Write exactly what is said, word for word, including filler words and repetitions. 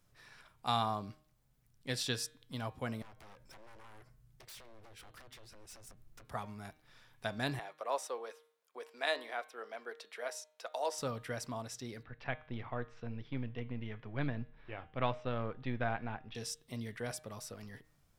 Um, it's just, you know, pointing out that, that men are extremely visual creatures, and this is the, the problem that, that men have. But also with, with men, you have to remember to dress, to also dress modesty and protect the hearts and the human dignity of the women. Yeah. But also do that not just in your dress, but also in your